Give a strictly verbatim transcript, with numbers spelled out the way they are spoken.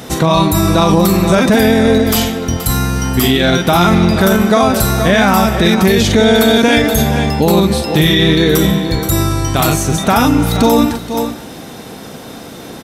Kommt auf unser Tisch, wir danken Gott, er hat den Tisch gedeckt und dir, dass es dampft und